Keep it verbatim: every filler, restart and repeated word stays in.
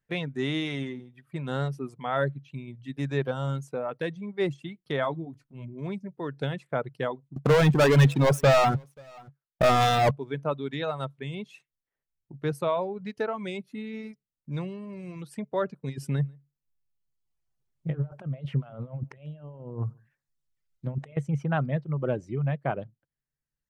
vender, de finanças, marketing, de liderança, até de investir, que é algo tipo, muito importante, cara, que é algo que provavelmente vai garantir nossa a aposentadoria lá na frente. O pessoal literalmente não, não se importa com isso, né? Exatamente, mano. Não tem, o- não tem esse ensinamento no Brasil, né, cara?